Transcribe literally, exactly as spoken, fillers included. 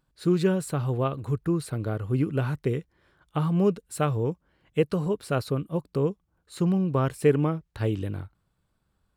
ᱥᱩᱡᱟ ᱥᱟᱦᱚᱣᱟᱜ ᱜᱷᱩᱴᱩ ᱥᱟᱸᱜᱷᱟᱨ ᱦᱩᱭᱩᱜ ᱞᱟᱦᱟᱛᱮ ᱟᱦᱚᱢᱚᱫ ᱥᱟᱦᱚ ᱮᱛᱚᱦᱚᱵ ᱥᱟᱥᱚᱱ ᱚᱠᱛᱚ ᱥᱩᱢᱩᱝ ᱵᱟᱨ ᱥᱮᱨᱢᱟ ᱛᱷᱟᱭᱤ ᱞᱮᱱᱟ ᱾